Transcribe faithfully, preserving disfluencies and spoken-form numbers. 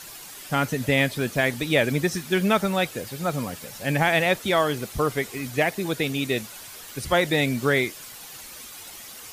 constant dance for the tag. But yeah, I mean, this is there's nothing like this. There's nothing like this. And and F T R is the perfect, exactly what they needed, despite being great.